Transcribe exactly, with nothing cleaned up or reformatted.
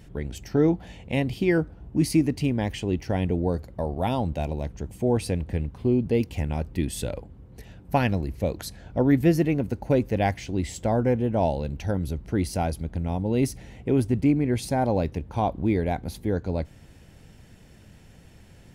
rings true, and here we see the team actually trying to work around that electric force and conclude they cannot do so. Finally, folks, a revisiting of the quake that actually started it all in terms of pre-seismic anomalies. It was the Demeter satellite that caught weird atmospheric electricity.